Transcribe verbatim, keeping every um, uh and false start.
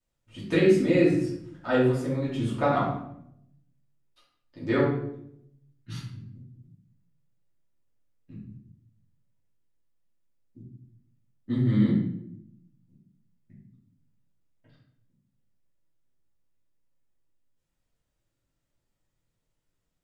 de três meses, aí você monetiza o canal, entendeu? Uhum.